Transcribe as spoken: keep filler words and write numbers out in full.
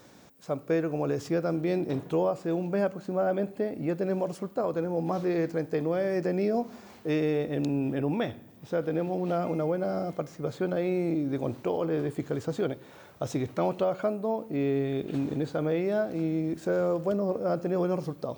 San Pedro, como les decía también, entró hace un mes aproximadamente y ya tenemos resultados. Tenemos más de treinta y nueve detenidos eh, en, en un mes. O sea, tenemos una, una buena participación ahí de controles, de fiscalizaciones. Así que estamos trabajando eh, en, en esa medida y o sea, bueno, han tenido buenos resultados.